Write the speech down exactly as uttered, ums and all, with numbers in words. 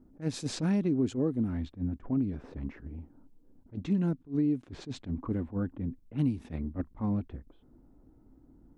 As society was organized in the twentieth century, I do not believe the system could have worked in anything but politics.